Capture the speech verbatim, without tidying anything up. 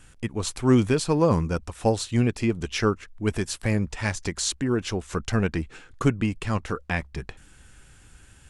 It was through this alone that the false unity of the church, with its fantastic spiritual fraternity, could be counteracted.